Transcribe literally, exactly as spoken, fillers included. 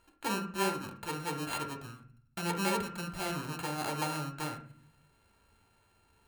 being brilliant in his ability, and it made the companion go along with